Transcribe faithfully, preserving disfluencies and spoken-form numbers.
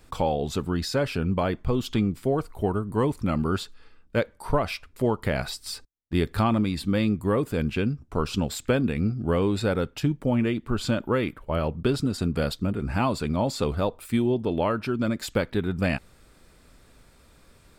calls of recession by posting fourth quarter growth numbers that crushed forecasts. The economy's main growth engine, personal spending, rose at a two point eight percent rate, while business investment and housing also helped fuel the larger-than-expected advance.